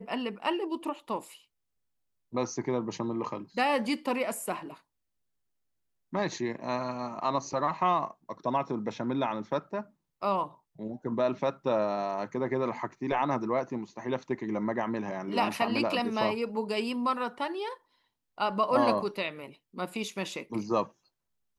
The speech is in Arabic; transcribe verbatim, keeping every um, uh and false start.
قلب قلب وتروح طافي. بس كده البشاميل خلص. ده دي الطريقة السهلة. ماشي. آه انا الصراحه اقتنعت بالبشاميل عن الفته. اه وممكن بقى الفته كده كده لو حكيتي لي عنها دلوقتي مستحيل افتكر لما اجي اعملها، يعني لو لا، مش هعملها خليك قد لما شهر. يبقوا جايين مرة تانية أه بقول لك اه وتعمل، مفيش مشاكل. بالظبط.